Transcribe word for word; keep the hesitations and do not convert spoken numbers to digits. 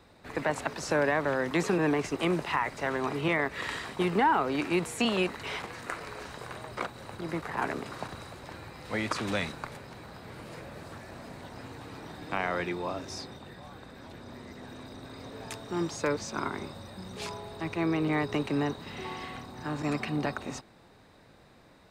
The best episode ever, or do something that makes an impact to everyone here, you'd know. You, you'd see. You'd, you'd be proud of me. Well, you're too late. I already was. I'm so sorry. I came in here thinking that I was gonna conduct this